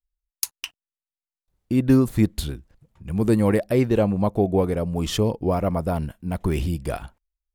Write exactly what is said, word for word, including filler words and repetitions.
Idul Fitr nĩ mũthenya ũrĩa Aithĩramu makũngũagĩra mũico wa Ramadhan na kwĩhinga.